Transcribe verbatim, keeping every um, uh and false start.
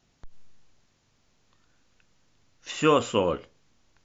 все соль